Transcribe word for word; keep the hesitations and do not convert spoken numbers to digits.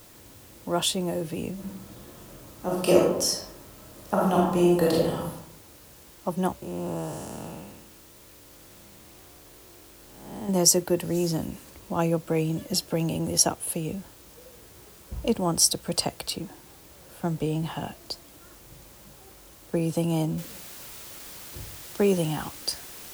rushing over you. Of guilt, of not being good enough, of not... There's a good reason why your brain is bringing this up for you. It wants to protect you from being hurt. Breathing in, breathing out.